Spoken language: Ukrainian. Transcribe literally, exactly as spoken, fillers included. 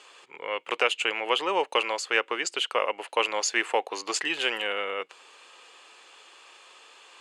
про те, що йому важливо, в кожного своя повісточка або в кожного свій фокус досліджень.